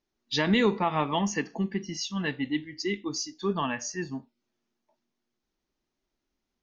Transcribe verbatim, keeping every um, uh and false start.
Jamais auparavant cette compétition n'avait débuté aussi tôt dans la saison.